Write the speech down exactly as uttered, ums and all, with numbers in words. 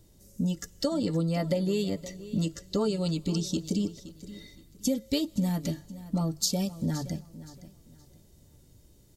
Никто его не одолеет, никто его не перехитрит. Терпеть надо, молчать надо.